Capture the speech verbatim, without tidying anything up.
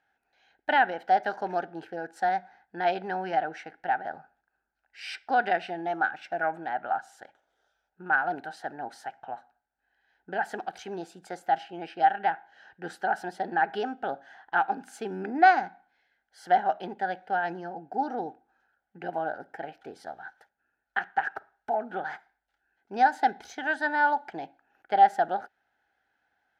Právě v této komorní chvilce najednou Jaroušek pravil. Škoda, že nemáš rovné vlasy. Málem to se mnou seklo. Byla jsem o tři měsíce starší než Jarda. Dostala jsem se na Gimpl a on si mne, svého intelektuálního guru, dovolil kritizovat. A tak podle. Měla jsem přirozené lokny, které se vlhk